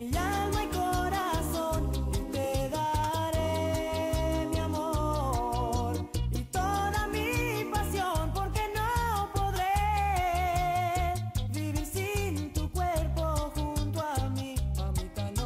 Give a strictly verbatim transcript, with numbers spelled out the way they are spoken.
Mi alma y corazón te daré, mi amor, y toda mi pasión, porque no podré vivir sin tu cuerpo junto a mí, mamita.